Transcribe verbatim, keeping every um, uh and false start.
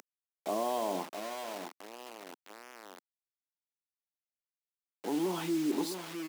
آه والله بص